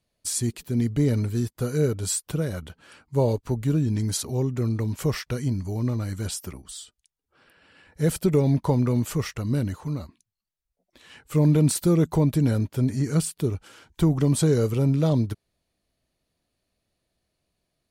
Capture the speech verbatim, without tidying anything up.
Sikten i benvita ödesträd var på gryningsåldern de första invånarna i Västerås. Efter dem kom de första människorna. Från den större kontinenten i öster tog de sig över en land